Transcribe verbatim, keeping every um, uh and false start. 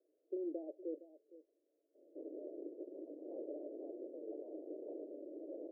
Clean basket.